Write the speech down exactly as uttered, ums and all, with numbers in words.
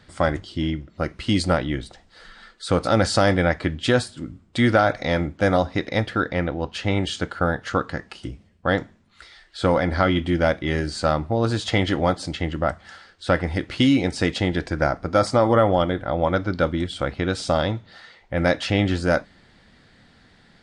find a key, like P's not used. So it's unassigned, and I could just do that, and then I'll hit enter, and it will change the current shortcut key, right? So, and how you do that is, um, well, let's just change it once and change it back. So I can hit P and say change it to that, but that's not what I wanted. I wanted the W, so I hit assign, and that changes that.